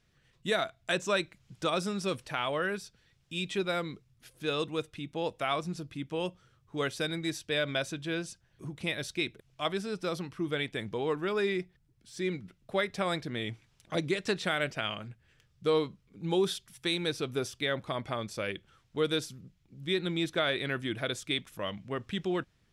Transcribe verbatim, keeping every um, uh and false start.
Yeah, it's like dozens of towers, each of them filled with people, thousands of people who are sending these spam messages who can't escape. Obviously, this doesn't prove anything, but what really seemed quite telling to me, I get to Chinatown, the most famous of this scam compound site, where this Vietnamese guy I interviewed had escaped from, where people were